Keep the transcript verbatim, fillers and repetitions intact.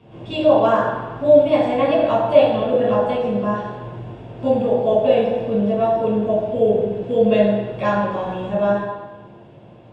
พี่ก็บอกว่าภูมิเนี่ยใช้หน้าที่เป็นอ็อบเจกต์น้องดูเป็นอ็อบเจกต์จริงปะภูมิถูกพบเลยคุณใช่ปะคุณพบภูมิภูมิเป็นการอยู่ตอนนี้ใช่ปะ